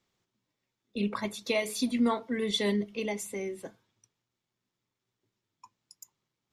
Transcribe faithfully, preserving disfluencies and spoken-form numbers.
Il pratiquait assidûment le jeûne et l'ascèse.